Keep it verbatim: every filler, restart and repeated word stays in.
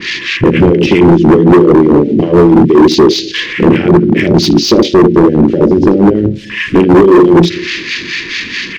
and how it changes regularly on an hourly basis, and how to have a successful brand presence on there. And it really